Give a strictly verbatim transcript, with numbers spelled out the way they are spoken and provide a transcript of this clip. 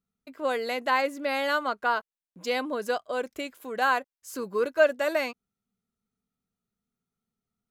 एक व्हडलें दायज मेळ्ळां म्हाका जें म्हजो अर्थीक फुडार सुगूर करतलें.